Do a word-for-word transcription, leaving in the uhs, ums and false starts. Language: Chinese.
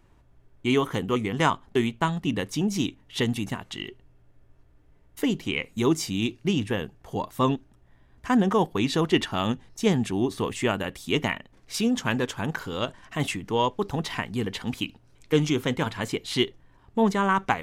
也有很多原料对于当地的经济深具价值。废铁尤其利润颇丰，它能够回收制成建筑所需要的铁杆、新船的船壳和许多不同产业的成品。根据份调查显示，孟加拉百